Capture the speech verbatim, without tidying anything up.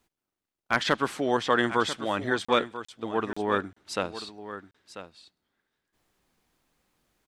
Acts chapter four, starting in verse one. Here's what the word of the Lord says.